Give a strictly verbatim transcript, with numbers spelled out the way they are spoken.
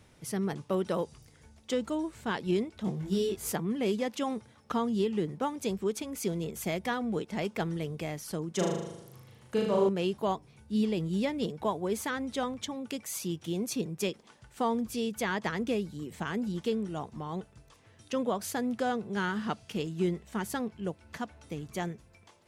新聞報導，最高法院同意審理一宗抗議聯邦政府青少年社交媒體禁令嘅訴訟。據報，美國二零二一年國會山莊衝擊事件前夕放置炸彈嘅疑犯已經落網。中國新疆阿合奇縣發生六級地震。